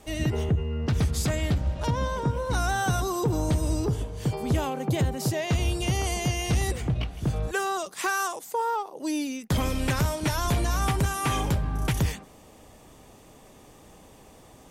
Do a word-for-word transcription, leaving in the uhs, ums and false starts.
saying, oh, we all together singing. Look how far we come now, now, now, now.